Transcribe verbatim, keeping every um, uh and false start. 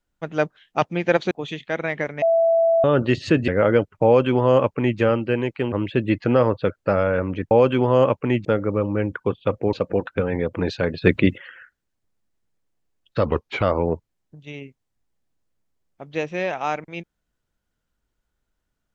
मतलब अपनी तरफ से कोशिश कर रहे हैं करने। हाँ, जिससे जगह अगर फौज वहाँ अपनी जान देने के हमसे जितना हो सकता है हम जित फौज वहाँ अपनी गवर्नमेंट को सपोर्ट सपोर्ट करेंगे अपनी साइड से कि सब अच्छा हो। जी। अब जैसे आर्मी